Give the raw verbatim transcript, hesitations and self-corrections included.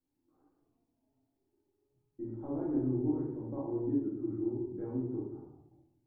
Il travaille à nouveau avec son parolier de toujours, Bernie Taupin.